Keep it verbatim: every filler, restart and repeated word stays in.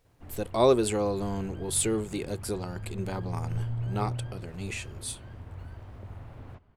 that all of Israel alone will serve the Exilarch in Babylon, not other nations.